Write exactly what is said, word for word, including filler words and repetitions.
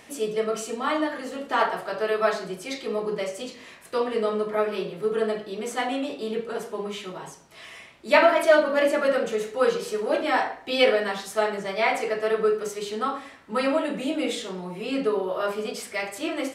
И для максимальных результатов, которые ваши детишки могут достичь в том или ином направлении, выбранном ими самими или с помощью вас. Я бы хотела поговорить об этом чуть позже. Сегодня первое наше с вами занятие, которое будет посвящено моему любимейшему виду физической активности.